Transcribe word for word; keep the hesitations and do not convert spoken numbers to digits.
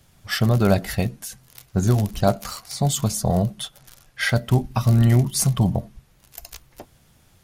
Chemin de la Crête, zéro quatre, cent soixante Château-Arnoux-Saint-Auban